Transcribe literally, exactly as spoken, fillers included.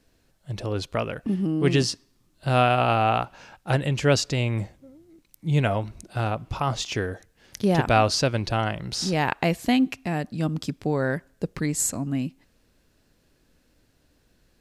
until his brother, mm-hmm. which is uh, an interesting, you know, uh, posture yeah. to bow seven times. Yeah, I think at Yom Kippur, the priests only